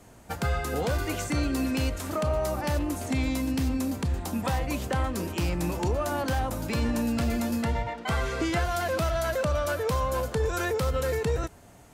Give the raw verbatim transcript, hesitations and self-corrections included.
Und ich sing mit frohem Sinn, weil ich dann im Urlaub bin.